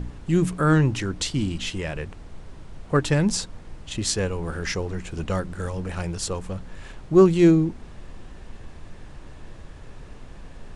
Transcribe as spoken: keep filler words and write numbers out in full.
"You've earned your tea," she added. "Hortense," she said over her shoulder to the dark girl behind the sofa, "will you